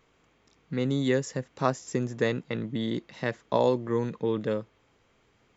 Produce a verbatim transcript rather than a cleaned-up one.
many years have passed since then and we have all grown older